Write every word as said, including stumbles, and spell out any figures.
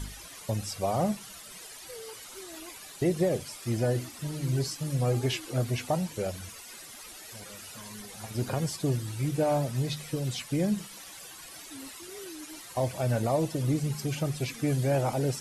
Und zwar seht selbst, die Seiten müssen neu äh, bespannt werden. Also kannst du wieder nicht für uns spielen? Auf einer Laute in diesem Zustand zu spielen wäre alles